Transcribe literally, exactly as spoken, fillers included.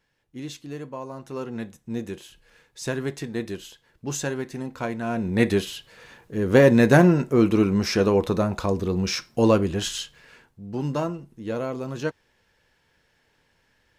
İlişkileri, bağlantıları ne, nedir? Serveti nedir? Bu servetinin kaynağı nedir? E, ve neden öldürülmüş ya da ortadan kaldırılmış olabilir? Bundan yararlanacak